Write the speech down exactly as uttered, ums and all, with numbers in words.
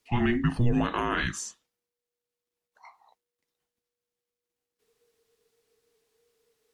swimming before my eyes.